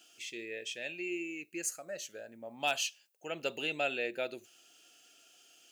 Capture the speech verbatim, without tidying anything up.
ש... שאין לי פי אס חמש ואני ממש, כולם מדברים על God of